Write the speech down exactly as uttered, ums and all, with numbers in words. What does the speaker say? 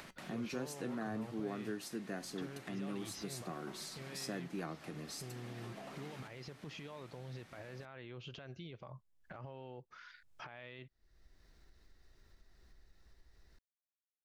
"I'm just a man who wanders the desert and knows the stars," said the alchemist. 如果买一些不需要的东西摆在家里又是占地方，然后还